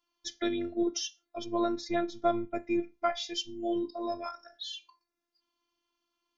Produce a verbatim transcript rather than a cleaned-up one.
desprevinguts, els valencians van patir baixes molt elevades.